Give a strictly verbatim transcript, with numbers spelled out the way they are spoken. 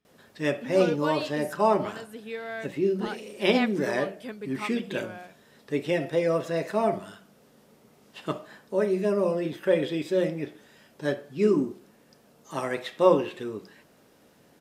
They're paying off their karma. If you end that, you shoot them. They can't pay off their karma. So, well, you got all these crazy things that you are exposed to.